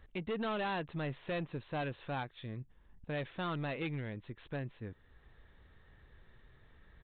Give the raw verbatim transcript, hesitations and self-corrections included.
It did not add to my sense of satisfaction that I found my ignorance expensive.